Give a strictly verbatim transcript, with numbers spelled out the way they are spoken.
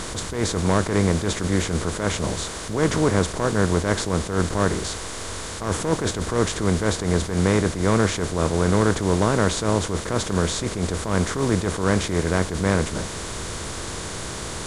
space of marketing and distribution professionals, Wedgwood has partnered with excellent third parties. Our focused approach to investing has been made at the ownership level in order to align ourselves with customers seeking to find truly differentiated active management.